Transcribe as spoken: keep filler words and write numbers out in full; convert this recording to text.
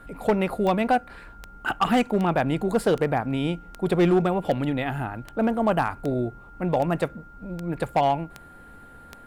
คนในครัวแม่งก็เอาให้กูมาแบบนี้กูก็เสิร์ฟไปแบบนี้กูจะไปรู้ไหมว่าผมมันอยู่ในอาหารแล้วแม่งก็มาด่ากูมันบอกว่ามันจะมันจะฟ้อง